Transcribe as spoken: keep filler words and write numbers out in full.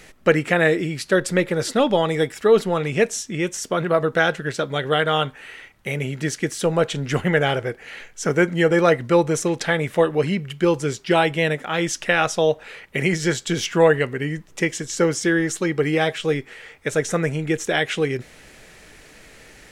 but he kind of he starts making a snowball and he like throws one and he hits he hits SpongeBob or Patrick or something like right on, and he just gets so much enjoyment out of it. So then, you know, they like build this little tiny fort. Well, he builds this gigantic ice castle and he's just destroying them. And he takes it so seriously, but he actually, it's like something he gets to actually